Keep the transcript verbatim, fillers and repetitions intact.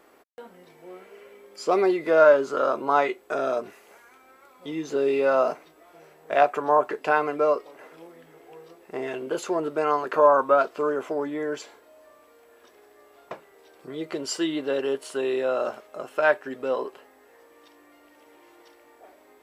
Some of you guys uh, might uh, use a uh, aftermarket timing belt, and this one's been on the car about three or four years. And you can see that it's a, uh, a factory belt.